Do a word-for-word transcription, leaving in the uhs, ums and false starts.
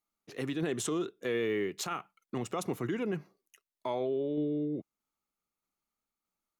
at vi i den her episode øh, tager nogle spørgsmål fra lytterne, og